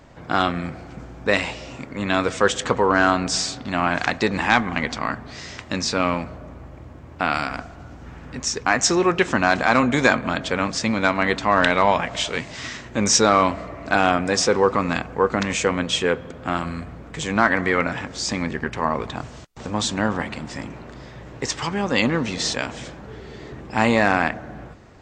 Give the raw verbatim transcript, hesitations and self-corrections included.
Um, they, you know, the first couple rounds, you know, I, I didn't have my guitar, and so uh, it's it's a little different. I, I don't do that much. I don't sing without my guitar at all, actually, and so um, they said work on that, work on your showmanship, because um, you're not going to be able to have, sing with your guitar all the time. The most nerve-wracking thing, it's probably all the interview stuff. I. Uh,